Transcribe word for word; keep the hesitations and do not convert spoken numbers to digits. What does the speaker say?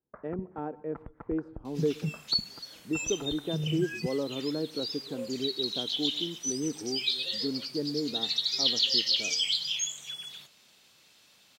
MRF पेस foundation विश्वभरिका पेस बलरहरूलाई प्रशिक्षण दिने एउटा कोचिङ क्लिनिक हो जुन चेन्नईमा अवस्थित छ।